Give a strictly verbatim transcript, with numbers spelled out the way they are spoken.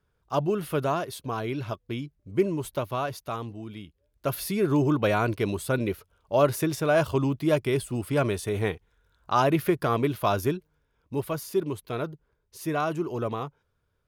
ابوالفداء اسماعیل حقی بن Mustafa استانبولی تفسیر روح البیان کے مصنف اور سلسلہ خلوتیہ کے صوفیہ میں سے ہیں عارف کامل فاضل، مفسر مستند، سراج العلماء